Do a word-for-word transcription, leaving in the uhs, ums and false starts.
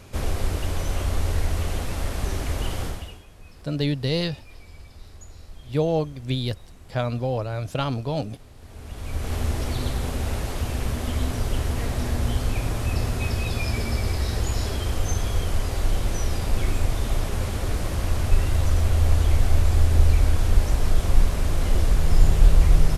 Det är ju det jag vet kan vara en framgång.